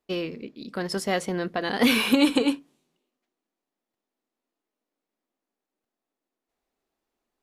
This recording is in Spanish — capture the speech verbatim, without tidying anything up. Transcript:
eh, y con eso se hace una empanada.